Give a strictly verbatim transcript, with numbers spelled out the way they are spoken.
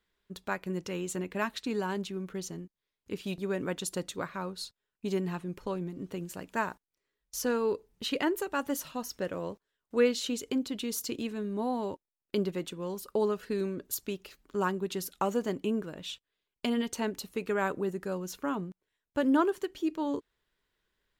back in the days, and it could actually land you in prison if you, you weren't registered to a house, you didn't have employment and things like that. So she ends up at this hospital where she's introduced to even more individuals, all of whom speak languages other than English, in an attempt to figure out where the girl was from. But none of the people